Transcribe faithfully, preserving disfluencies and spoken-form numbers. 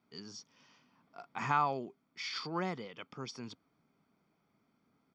is uh, how shredded a person's